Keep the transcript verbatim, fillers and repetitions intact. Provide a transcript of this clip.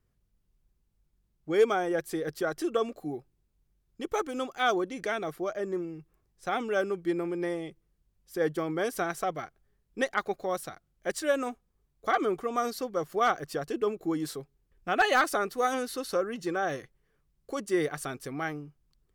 Wei ma yɛte atuatedɔm kuo. Nnipa binom a wɔdi Ghanafoɔ anim saa mmerɛ no binom ne Sir John Mensah Saba ne Akokɔ Ɔsa. Akyire no, Kwame Nkrumah nso bɛfoaa atuatedɔm kuo yi so. Nana Yaa Asantewa nso sɔre gyinae ko gyee Asanteman.